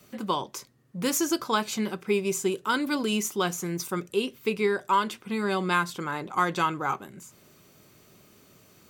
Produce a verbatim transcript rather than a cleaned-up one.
The Vault. This is a collection of previously unreleased lessons from eight-figure entrepreneurial mastermind R. John Robbins.